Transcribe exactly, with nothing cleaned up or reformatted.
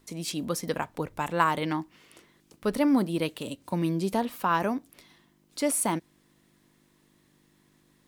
Se di cibo si dovrà pur parlare, no? Potremmo dire che, come in Gita al faro, c'è sempre